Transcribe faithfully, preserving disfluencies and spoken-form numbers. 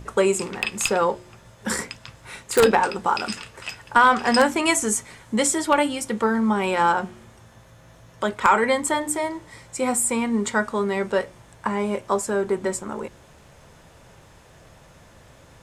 glazing then, so it's really bad at the bottom. Um, another thing is, is this is what I use to burn my uh, like powdered incense in. See, it has sand and charcoal in there, but I also did this on the way.